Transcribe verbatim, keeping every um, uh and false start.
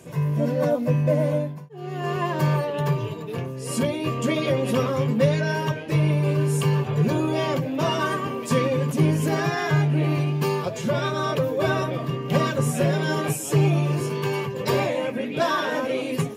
the love affair. Sweet dreams were made of these. Who am I to disagree? I travel the world and the seven seas. Everybody's